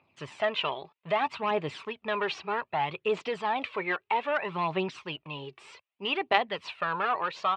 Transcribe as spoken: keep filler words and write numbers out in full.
It's essential. That's why the Sleep Number Smart Bed is designed for your ever-evolving sleep needs. Need a bed that's firmer or softer